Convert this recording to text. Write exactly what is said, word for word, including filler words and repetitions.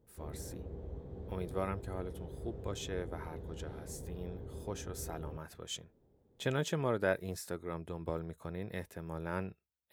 فارسی. امیدوارم که حالتون خوب باشه و هر کجا هستین خوش و سلامت باشین. چنانچه ما رو در اینستاگرام دنبال میکنین احتمالاً